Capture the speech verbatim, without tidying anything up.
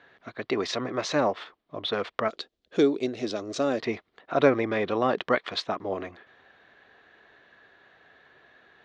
I could do with something myself, observed Pratt, who, in his anxiety, had only made a light breakfast that morning.